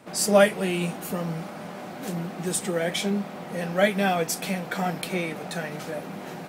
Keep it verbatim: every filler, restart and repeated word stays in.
slightly from in this direction, and right now it's concave a tiny bit.